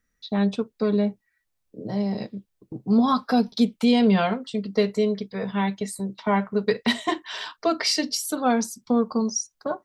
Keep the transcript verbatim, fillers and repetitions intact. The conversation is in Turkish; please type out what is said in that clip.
Yani çok böyle e, muhakkak git diyemiyorum. Çünkü dediğim gibi herkesin farklı bir bakış açısı var spor konusunda.